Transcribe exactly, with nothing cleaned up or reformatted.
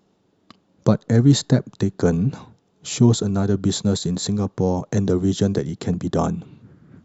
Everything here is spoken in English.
But every step taken shows another business in Singapore and the region that it can be done.